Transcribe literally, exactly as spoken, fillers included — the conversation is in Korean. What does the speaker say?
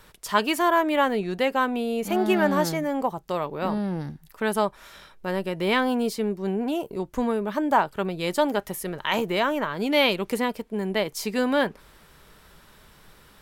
자기 사람이라는 유대감이 생기면 음. 하시는 것 같더라고요. 음. 그래서 만약에 내향인이신 분이 오픈 모임을 한다 그러면 예전 같았으면 아예 내향인 아니네 이렇게 생각했는데 지금은